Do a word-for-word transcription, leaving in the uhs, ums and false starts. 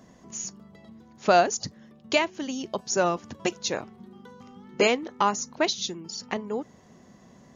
First, carefully observe the picture. Then ask questions and note